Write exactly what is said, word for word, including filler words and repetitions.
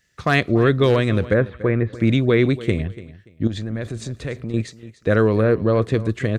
client where we're going in the best way, in a speedy way we can, using the methods and techniques that are rel relative to transportation.